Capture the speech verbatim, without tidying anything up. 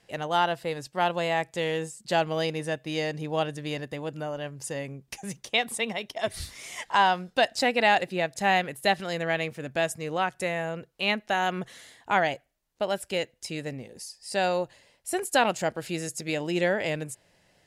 And a lot of famous Broadway actors. John Mulaney's at the end. He wanted to be in it. They wouldn't let him sing because he can't sing, I guess. Um, but check it out if you have time. It's definitely in the running for the best new lockdown anthem. All right, but let's get to the news. So since Donald Trump refuses to be a leader and